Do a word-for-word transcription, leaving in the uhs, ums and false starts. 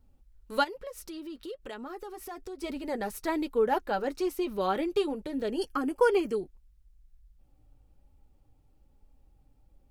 One plus టీవీకి ప్రమాదవశాత్తు జరిగిన నష్టాన్ని కూడా కవర్ చేసే వారంటీ ఉంటుందని అనుకోలేదు.